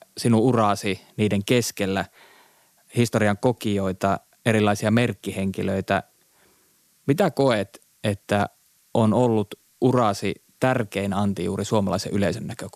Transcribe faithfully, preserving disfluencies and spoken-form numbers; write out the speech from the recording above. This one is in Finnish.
sinun uraasi niiden keskellä historian kokijoita, erilaisia merkkihenkilöitä. Mitä koet, että on ollut urasi tärkein anti juuri suomalaisen yleisön näkökulmasta?